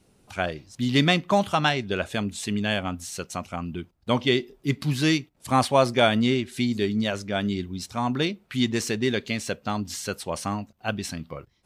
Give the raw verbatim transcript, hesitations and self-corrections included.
treize. Puis il est même contremaître de la ferme du Séminaire en dix-sept cent trente-deux. Donc, il a épousé Françoise Gagné, fille de Ignace Gagné et Louise Tremblay, puis il est décédé le quinze septembre dix-sept cent soixante à Baie-Saint-Paul.